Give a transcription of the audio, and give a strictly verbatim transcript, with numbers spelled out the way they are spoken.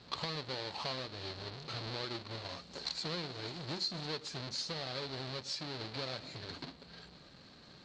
carnival holiday, the Mardi Gras. So anyway, this is what's inside, and let's see what we got here.